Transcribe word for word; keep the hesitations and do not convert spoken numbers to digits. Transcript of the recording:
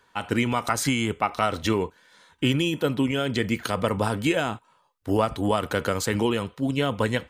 Terima kasih Pak Karjo. Ini tentunya jadi kabar bahagia buat warga Gang Senggol yang punya banyak